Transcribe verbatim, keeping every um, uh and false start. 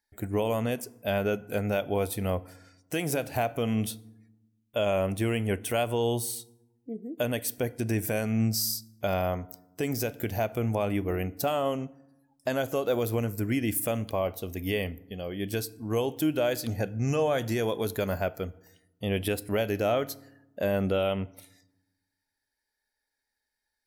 could roll on it, and that and that was, you know, things that happened um, during your travels, mm-hmm. unexpected events, um, things that could happen while you were in town. And I thought that was one of the really fun parts of the game. You know, you just rolled two dice and you had no idea what was going to happen. You know, just read it out. And um,